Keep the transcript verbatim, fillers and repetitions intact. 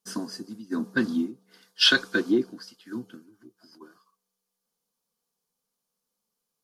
puissance est divisée en paliers, chaque palier constituant un nouveau pouvoir.